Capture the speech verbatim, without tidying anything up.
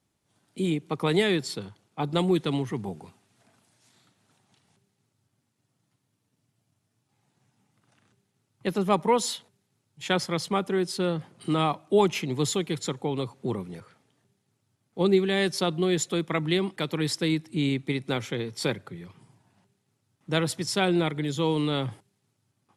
и поклоняются одному и тому же Богу. Этот вопрос сейчас рассматривается на очень высоких церковных уровнях. Он является одной из той проблем, которая стоит и перед нашей церковью. Даже специально организована